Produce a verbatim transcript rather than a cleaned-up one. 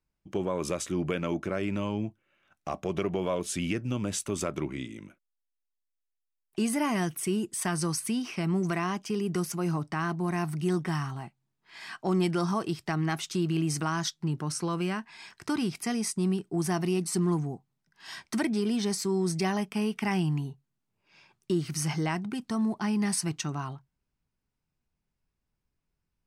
postupoval zasľúbenou krajinou a podroboval si jedno mesto za druhým. Izraelci sa zo Síchemu vrátili do svojho tábora v Gilgále. Onedlho ich tam navštívili zvláštni poslovia, ktorí chceli s nimi uzavrieť zmluvu. Tvrdili, že sú z ďalekej krajiny. Ich vzhľad by tomu aj nasvedčoval.